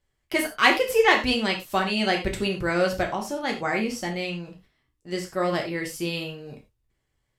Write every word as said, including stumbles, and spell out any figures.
Because I could see that being like funny, like between bros, but also like, why are you sending this girl that you're seeing